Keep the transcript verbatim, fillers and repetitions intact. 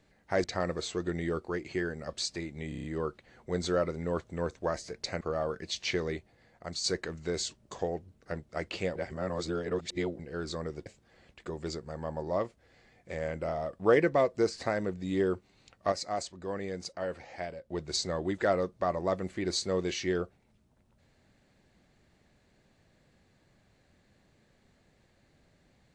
High town of Oswego, New York, right here in upstate New York. Winds are out of the north-northwest at ten per hour. It's chilly. I'm sick of this cold. I'm, I can't. I'm in Arizona to go visit my mama love. And uh, right about this time of the year, us Oswegonians have had it with the snow. We've got about eleven feet of snow this year.